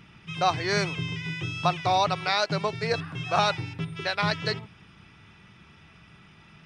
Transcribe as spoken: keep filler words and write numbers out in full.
đó dương bàn to đầm nào từ một tiết bạn sẽ đai tinh